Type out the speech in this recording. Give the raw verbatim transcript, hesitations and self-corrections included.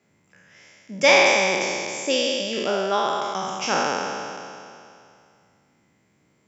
That saved you a lot of trouble.